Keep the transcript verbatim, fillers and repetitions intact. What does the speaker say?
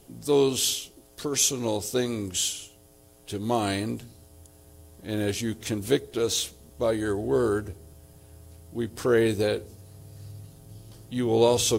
those personal things to mind, and as you convict us by your word, we pray that you will also